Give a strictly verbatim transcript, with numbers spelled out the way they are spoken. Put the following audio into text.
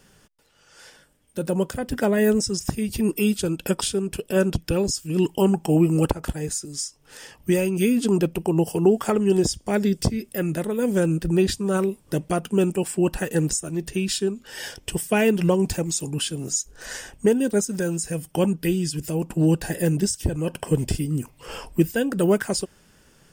The Democratic Alliance is taking urgent action to end Dalesville's ongoing water crisis. We are engaging the Tokologo local municipality and the relevant National Department of Water and Sanitation to find long-term solutions. Many residents have gone days without water and this cannot continue. We thank the workers of